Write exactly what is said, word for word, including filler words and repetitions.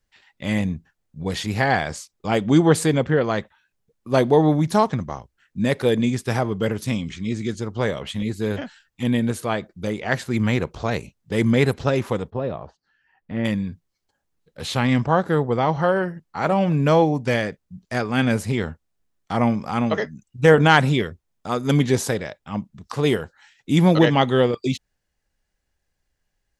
And what she has, like we were sitting up here, like, like what were we talking about? N E C A needs to have a better team. She needs to get to the playoffs. She needs to, yeah. and then it's like they actually made a play. They made a play for the playoffs. And Cheyenne Parker, without her, I don't know that Atlanta's here. I don't, I don't, okay. They're not here. Uh, let me just say that. I'm clear. Even okay. with my girl, Alicia,